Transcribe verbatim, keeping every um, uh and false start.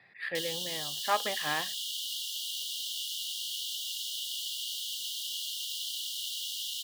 เคยเลี้ยงแมว ชอบไหมคะ?